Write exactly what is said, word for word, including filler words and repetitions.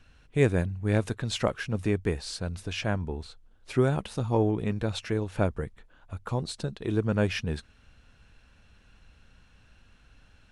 Here then we have the construction of the abyss and the shambles. Throughout the whole industrial fabric, a constant elimination is